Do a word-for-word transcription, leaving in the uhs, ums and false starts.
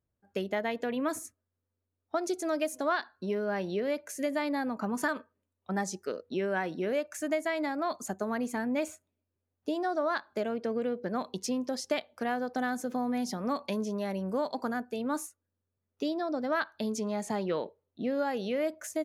っていただいております。本日のゲストは ユーアイユーエックス デザイナーの鴨さん、同じく ユーアイユーエックス デザイナーの里まりさんです。T ノードはデロイトグループの一員としてクラウドトランスフォーメーションのエンジニアリングを行っています。T ノードではエンジニア採用、ユーアイユーエックス デ